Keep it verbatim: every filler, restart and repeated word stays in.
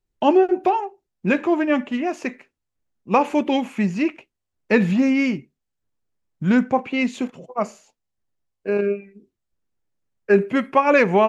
En même temps, l'inconvénient qu'il y a, c'est que la photo physique, elle vieillit. Le papier se froisse. Euh, elle peut parler, voir